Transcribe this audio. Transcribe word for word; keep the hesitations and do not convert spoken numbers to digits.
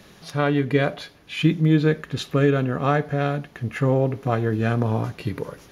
That's how you get sheet music displayed on your iPad, controlled by your Yamaha keyboard.